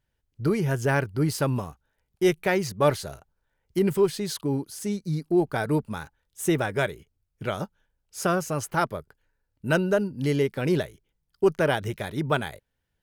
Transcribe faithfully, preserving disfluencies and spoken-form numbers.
दुई हजार दुईसम्म एक्काइस वर्ष इन्फोसिसको सिइओका रूपमा सेवा गरे र सहसंस्थापक नन्दन निलेकणीलाई उत्तराधिकारी बनाए।